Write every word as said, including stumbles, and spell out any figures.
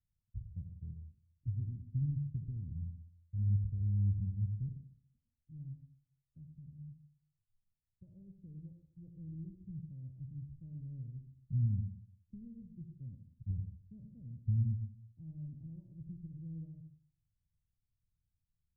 Is it, it seems to be an employee's market. Yeah, definitely. But also what, what we're looking for as employers mm. feels different. Yeah. Do you know what I think? Mm. Um, and a lot of the people that we're with